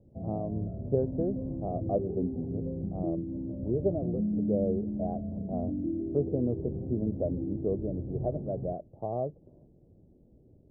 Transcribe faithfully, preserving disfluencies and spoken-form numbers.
um, characters uh, other than Jesus. Um, we're going to look today at uh, First Samuel sixteen and seventeen. So again, if you haven't read that, pause.